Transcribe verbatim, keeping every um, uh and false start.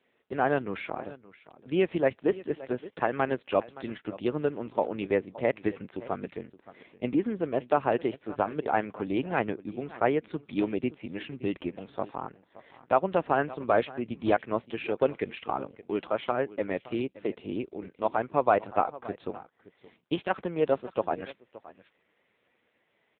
in einer Nussschale. Wie ihr vielleicht wisst, ist es Teil meines Jobs, den Studierenden unserer Universität Wissen zu vermitteln. In diesem Semester halte ich zusammen mit einem Kollegen eine Übungsreihe zu biomedizinischen Bildgebungsverfahren. Darunter fallen zum Beispiel die diagnostische Röntgenstrahlung, Ultraschall, M R T, C T und noch ein paar weitere Abkürzungen. Ich dachte mir, dass es doch eine